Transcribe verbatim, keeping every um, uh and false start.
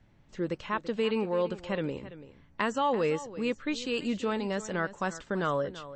through the captivating world of ketamine. As always, we appreciate you joining us in our quest for knowledge.